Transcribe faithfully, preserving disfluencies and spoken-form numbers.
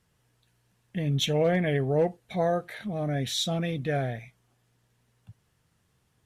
Enjoying a rope park on a sunny day.